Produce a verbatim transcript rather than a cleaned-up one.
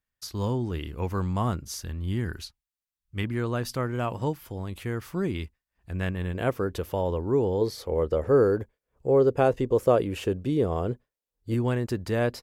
slowly over months and years. Maybe your life started out hopeful and carefree, and then in an effort to follow the rules or the herd or the path people thought you should be on, you went into debt